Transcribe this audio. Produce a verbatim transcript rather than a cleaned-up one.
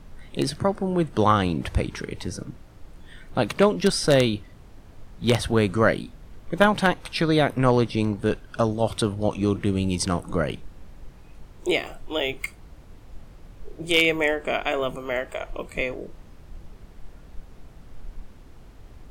It's a problem with blind patriotism. Like, don't just say, yes, we're great, without actually acknowledging that a lot of what you're doing is not great. Yeah, like, yay America, I love America. Okay, well,